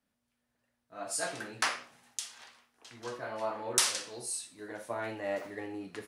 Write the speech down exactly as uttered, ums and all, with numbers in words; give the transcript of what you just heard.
Uh, secondly, if you work on a lot of motorcycles, you're going to find that you're going to need different